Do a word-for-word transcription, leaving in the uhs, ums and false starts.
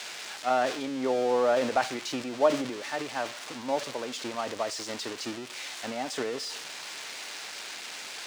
uh, in your uh, in the back of your T V, what do you do? How do you have multiple H D M I devices into the T V? And the answer is